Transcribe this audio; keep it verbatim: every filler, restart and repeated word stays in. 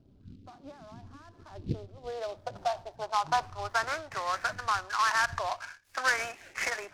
But yeah, I have had some real successes with our vegetables, and indoors at the moment I have got three chili